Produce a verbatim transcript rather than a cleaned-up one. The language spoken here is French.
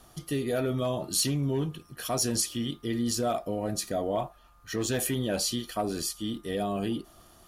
Il cite également Zygmunt Krasinski, Elisa Orenskaya, Joseph Ignacy Krasinski et Henry